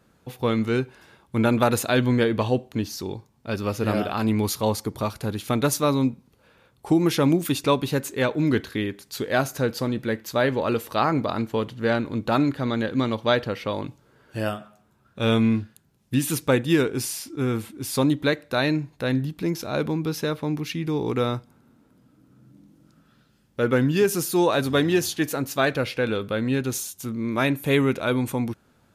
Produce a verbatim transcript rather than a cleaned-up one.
aufräumen will. Und dann war das Album ja überhaupt nicht so. Also was er ja. da mit Animus rausgebracht hat. Ich fand, das war so ein komischer Move. Ich glaube, ich hätte es eher umgedreht. Zuerst halt Sonny Black zwei, wo alle Fragen beantwortet werden. Und dann kann man ja immer noch weiterschauen. Ja. Ähm, wie ist es bei dir? Ist, äh, ist Sonny Black dein, dein Lieblingsalbum bisher von Bushido? Oder? Weil bei mir ist es so, also bei mir steht es an zweiter Stelle. Bei mir das mein Favorite-Album von Bushido